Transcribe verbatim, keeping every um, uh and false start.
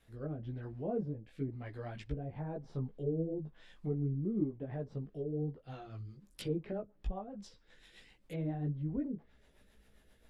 garage, and there wasn't food in my garage, but I had some old, when we moved, I had some old um, K-Cup pods, and you wouldn't